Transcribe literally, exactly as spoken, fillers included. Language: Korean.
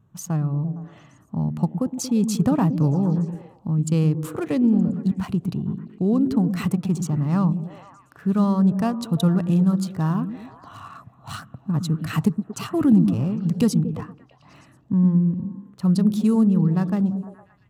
었어요. 어 벚꽃이 지더라도 어 이제 푸르른 이파리들이 온통 가득해지잖아요. 그러니까 저절로 에너지가 막 확 아주 가득 차오르는 게 느껴집니다. 음 점점 기온이 올라가니